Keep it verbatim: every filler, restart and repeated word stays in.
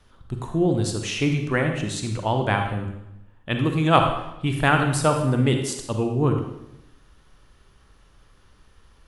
The coolness of shady branches seemed all about him, and looking up, he found himself in the midst of a wood.